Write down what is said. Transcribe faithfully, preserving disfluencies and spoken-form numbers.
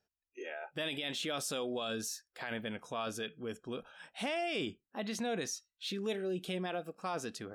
Yeah. Then again, she also was kind of in a closet with Blue. Hey, I just noticed she literally came out of the closet to her.